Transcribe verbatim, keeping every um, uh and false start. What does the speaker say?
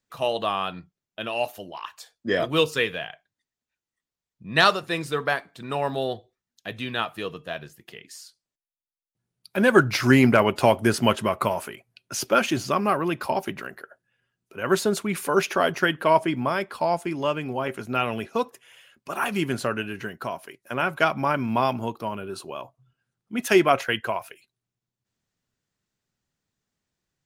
called on an awful lot. Yeah. I will say that. Now that things are back to normal, I do not feel that that is the case. I never dreamed I would talk this much about coffee, especially since I'm not really a coffee drinker. But ever since we first tried Trade Coffee, my coffee-loving wife is not only hooked, but I've even started to drink coffee. And I've got my mom hooked on it as well. Let me tell you about Trade Coffee.